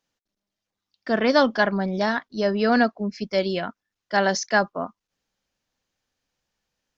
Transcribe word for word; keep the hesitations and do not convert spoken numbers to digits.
Carrer del Carme enllà hi havia una confiteria, ca l'Escapa.